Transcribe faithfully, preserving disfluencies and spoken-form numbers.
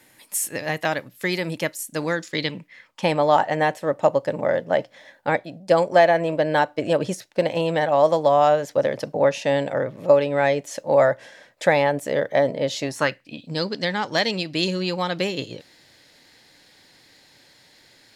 It's, I thought it, freedom, he kept, the word freedom came a lot, and that's a Republican word. Like, aren't you, don't let anyone not be, you know, he's going to aim at all the laws, whether it's abortion or voting rights or trans or, and issues. Like, no, but they're not letting you be who you want to be.